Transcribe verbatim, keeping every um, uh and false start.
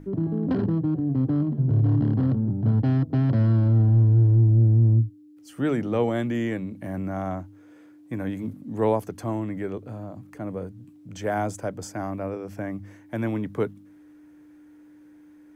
It's really low-endy, and, and uh, you know, you can roll off the tone and get a, uh, kind of a jazz type of sound out of the thing. And then when you put